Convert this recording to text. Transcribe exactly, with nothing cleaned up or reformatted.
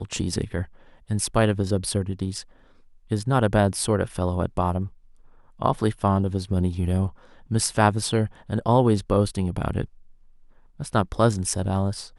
Cheesacre, in spite of his absurdities, is not a bad sort of fellow at bottom. Awfully fond of his money, you know, Miss Vavasor, and always boasting about it." "That's not pleasant," said Alice.